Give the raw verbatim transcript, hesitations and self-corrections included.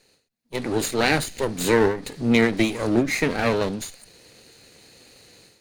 It was last observed near the Aleutian Islands